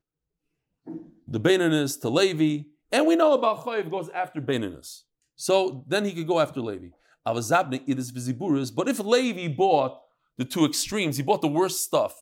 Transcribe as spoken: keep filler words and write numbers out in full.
the Beinonus to Levi, and we know about Chayiv goes after Beinonus. So then he could go after Levi. But if Levi bought the two extremes, he bought the worst stuff,